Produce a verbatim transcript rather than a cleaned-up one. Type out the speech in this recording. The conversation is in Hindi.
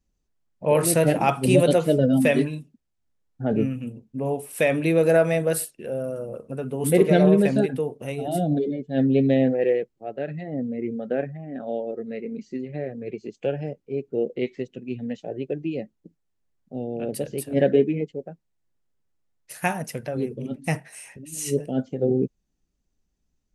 और चलिए सर खैर, आपकी बहुत मतलब अच्छा लगा मुझे। फैमिली। हाँ जी। हम्म हम्म, वो फैमिली वगैरह में बस अ, मतलब मेरी दोस्तों के फैमिली अलावा में फैमिली सर, तो है ही हाँ, अच्छी। मेरी फैमिली में मेरे फादर हैं, मेरी मदर हैं, और मेरी मिसेज है, मेरी सिस्टर है एक। एक सिस्टर की हमने शादी कर दी है, और अच्छा बस एक अच्छा। मेरा बेबी है छोटा। हाँ छोटा ये बेबी। पाँच, ये पाँच छह लोग।